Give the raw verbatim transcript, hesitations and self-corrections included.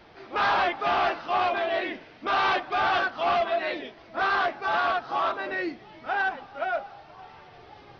Makbat Khomeini! Makbat Khomeini! Makbat Khomeini!